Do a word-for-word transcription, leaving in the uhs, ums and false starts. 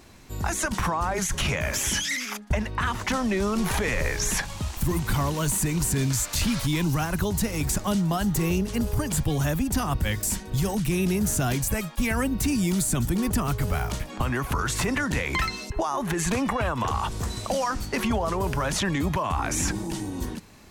a surprise kiss, an afternoon fizz. Through Carla Singson's cheeky and radical takes on mundane and principle-heavy topics, you'll gain insights that guarantee you something to talk about on your first Tinder date, while visiting grandma, or if you want to impress your new boss.